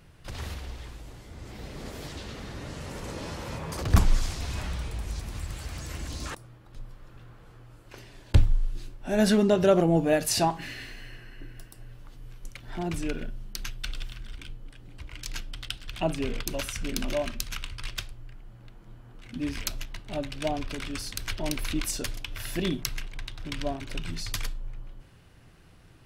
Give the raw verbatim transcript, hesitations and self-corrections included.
È la seconda della promo persa. Azir. Azir lost game, madonna. Disadvantages on fits free advantages.